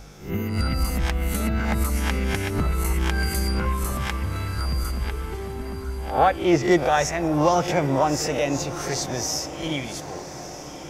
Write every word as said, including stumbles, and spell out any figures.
What is good, guys, and welcome once again to Christmas in Unisport.